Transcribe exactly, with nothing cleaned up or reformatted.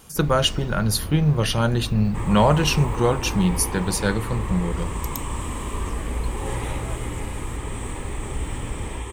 Das beste Beispiel eines frühen, wahrscheinlichen nordischen Goldschmieds, der bisher gefunden wurde.